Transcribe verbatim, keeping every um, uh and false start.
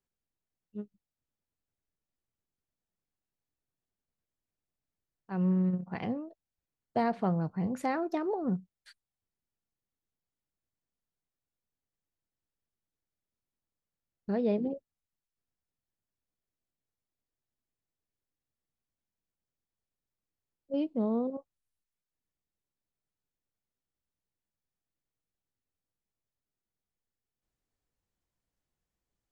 Ừ. Tầm khoảng đa phần là khoảng sáu chấm à. Bởi vậy mới biết nữa.